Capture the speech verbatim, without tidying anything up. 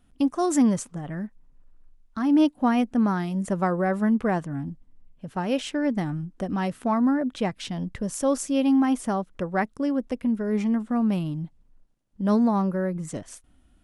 In closing this letter, I may quiet the minds of our reverend brethren if I assure them that my former objection to associating myself directly with the conversion of Romaine no longer exists.